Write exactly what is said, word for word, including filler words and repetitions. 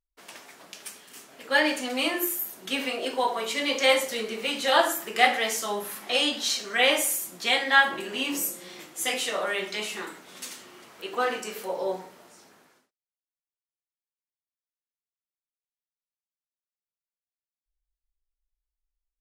Equality means giving equal opportunities to individuals regardless of age, race, gender, beliefs, sexual orientation. Equality for all.